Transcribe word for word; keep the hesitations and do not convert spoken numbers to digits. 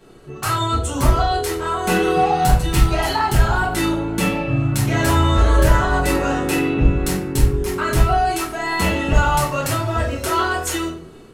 I want to hold you, I want to hold you, girl, I love you. Girl, I wanna love you well. I know you fell in love, but nobody got you.